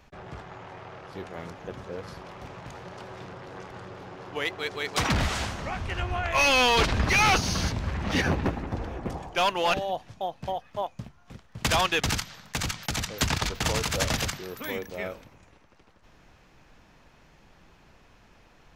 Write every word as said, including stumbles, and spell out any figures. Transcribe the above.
See if I can hit this. Wait, wait, wait, wait. Rocket away! Oh, yes! Down one. Oh, oh, oh, oh. Downed him. Record that. Record that.